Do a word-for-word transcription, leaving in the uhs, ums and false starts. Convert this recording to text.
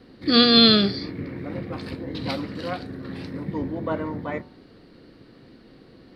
Hmm. Kasi plastic na yung gamit nila, yung tubo para ng pipe.